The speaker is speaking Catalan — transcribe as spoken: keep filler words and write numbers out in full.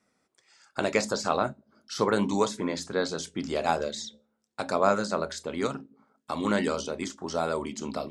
En aquesta sala s'obren dues finestres espitllerades, acabades a l'exterior amb una llosa disposada horitzontalment.